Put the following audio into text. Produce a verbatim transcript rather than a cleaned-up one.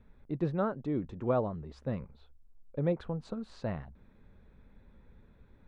It does not do to dwell on these things. It makes one so sad.